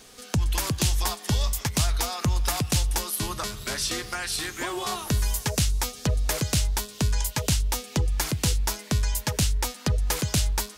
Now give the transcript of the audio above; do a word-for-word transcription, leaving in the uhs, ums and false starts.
Todo vapor, vai garota popozuda, mexe, mexe, meu amor.